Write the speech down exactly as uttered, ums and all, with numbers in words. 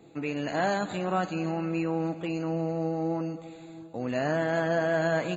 بالآخرة هم يوقنون أولئك